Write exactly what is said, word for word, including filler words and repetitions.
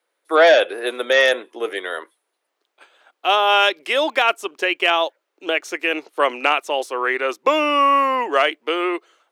Bread in the man living room. Uh, Gil got some takeout Mexican from Not Salsaritas. Boo! Right? Boo.